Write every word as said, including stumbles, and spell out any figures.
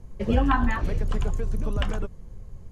พี่ต้องทำนะ